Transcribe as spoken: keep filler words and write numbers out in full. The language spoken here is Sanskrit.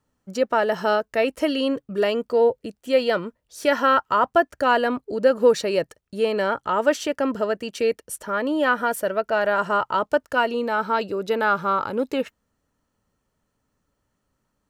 राज्यपालः कैथलीन् ब्लैङ्को इत्ययं ह्यः आपत्कालम् उदघोषयत्, येन आवश्यकं भवति चेत् स्थानीयाः सर्वकाराः आपत्कालीनाः योजनाः अनुतिष्ठन्ति।